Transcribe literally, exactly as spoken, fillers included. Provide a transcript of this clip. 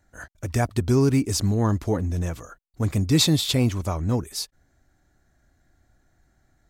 Adaptability is more important than ever. When conditions change without notice,